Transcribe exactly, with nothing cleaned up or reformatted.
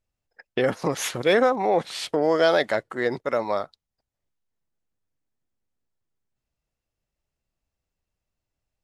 いや、もうそれはもうしょうがない学園ドラマ。